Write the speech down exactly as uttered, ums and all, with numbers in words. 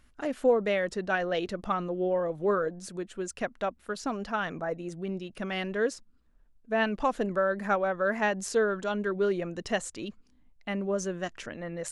I forbear to dilate upon the war of words which was kept up for some time by these windy commanders. Van Poffenburgh, however, had served under William the Testy, and was a veteran in this